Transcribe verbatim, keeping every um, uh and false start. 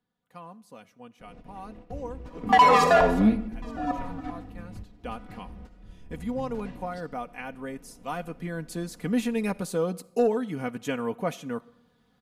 com slash one shot pod or look at our website at one shot podcast dot com. If you want to inquire about ad rates, live appearances, commissioning episodes, or you have a general question or